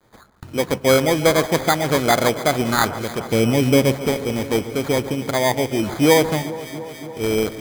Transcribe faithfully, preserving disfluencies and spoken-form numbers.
lo que podemos ver es que estamos en la recta final, lo que podemos ver es que en efecto se ha hecho un trabajo juicioso, eh,